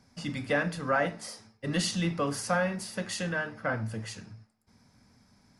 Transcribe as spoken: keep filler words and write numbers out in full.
He began to write initially both science fiction and crime fiction.